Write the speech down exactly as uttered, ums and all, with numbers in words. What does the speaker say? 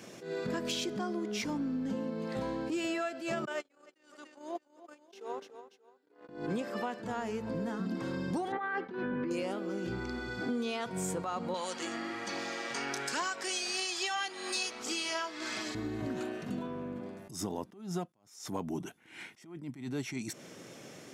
как считал ученый, ее делают из буквы чё. Не хватает нам бумаги белой, нет свободы. Как ее не делай. Золотой запас свободы. Сегодня передача из...